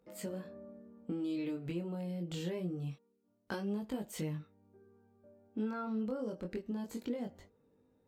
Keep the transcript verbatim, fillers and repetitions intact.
Цва. Нелюбимая Дженни. Аннотация. Нам было по пятнадцать лет.